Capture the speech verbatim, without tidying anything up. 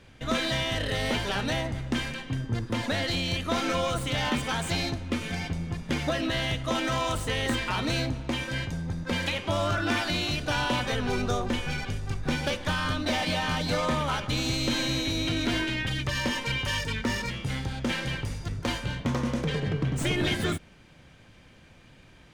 Le reclamé, me dijo no seas así, pues me conoces a mí, que por nadita del mundo te cambiaría yo a ti. Sin mi